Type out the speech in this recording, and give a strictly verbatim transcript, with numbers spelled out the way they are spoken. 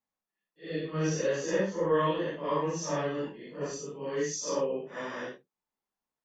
It was as if the world had fallen silent because the boy soul had.